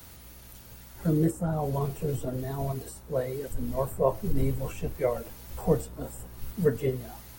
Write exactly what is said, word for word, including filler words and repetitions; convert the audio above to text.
Her missile launchers are now on display at the Norfolk Naval Shipyard, Portsmouth, Virginia.